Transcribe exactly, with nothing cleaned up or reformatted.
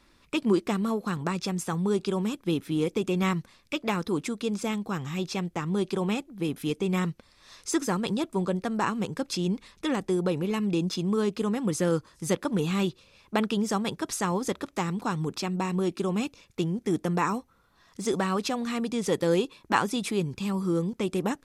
cách mũi Cà Mau khoảng ba trăm sáu mươi ki lô mét về phía Tây Tây Nam, cách đảo Thổ Chu Kiên Giang khoảng hai trăm tám mươi ki lô mét về phía Tây Nam. Sức gió mạnh nhất vùng gần tâm bão mạnh cấp chín, tức là từ bảy mươi lăm đến chín mươi ki lô mét một giờ, giật cấp mười hai. Bán kính gió mạnh cấp sáu, giật cấp tám khoảng một trăm ba mươi ki lô mét tính từ tâm bão. Dự báo trong hai mươi bốn giờ tới, bão di chuyển theo hướng Tây Tây Bắc,